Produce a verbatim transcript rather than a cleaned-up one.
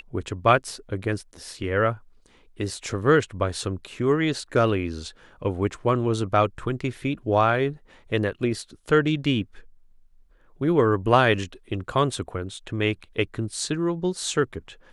which abuts against the Sierra, is traversed by some curious gullies, of which one was about twenty feet wide and at least thirty deep. We were obliged, in consequence, to make a considerable circuit